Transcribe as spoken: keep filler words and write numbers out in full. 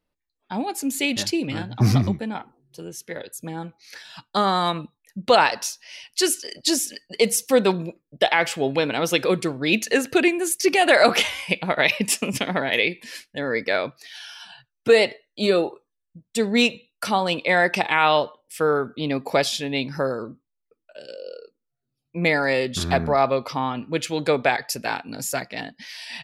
I want some sage yeah. tea, man. I want to open up to the spirits, man. Um, but just, just it's for the the actual women. I was like, oh, Dorit is putting this together. Okay, all right, all righty, there we go. But you know, Dorit calling Erika out for you know questioning her uh, marriage mm. at BravoCon, which we'll go back to that in a second.